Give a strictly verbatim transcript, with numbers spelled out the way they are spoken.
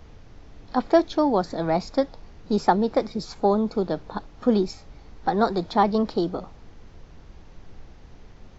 After Cho was arrested, he submitted his phone to the police, but not the charging cable.